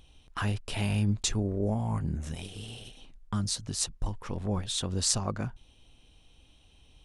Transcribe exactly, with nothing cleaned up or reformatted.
"I came to warn thee," answered the sepulchral voice of the saga.